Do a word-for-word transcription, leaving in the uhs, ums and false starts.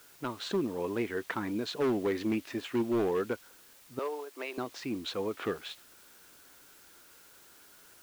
Now, sooner or later, kindness always meets its reward, though it may not seem so at first.